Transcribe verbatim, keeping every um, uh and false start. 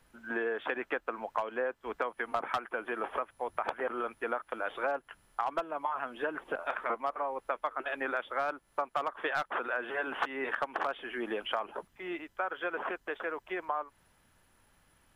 لشركات المقاولات وتو في مرحله تسجيل الصفقه وتحضير الانطلاق في الاشغال. عملنا معهم جلسه اخر مره واتفقنا ان الاشغال تنطلق في اقصى الاجال في خمسة عشر جويلية ان شاء الله، في اطار جلسات تشاركيه مع